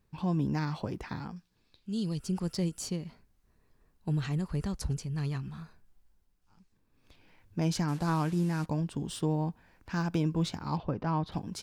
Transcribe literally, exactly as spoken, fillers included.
然后米娜回他，你以为经过这一切我们还能回到从前那样吗？没想到丽娜公主说她并不想要回到从前，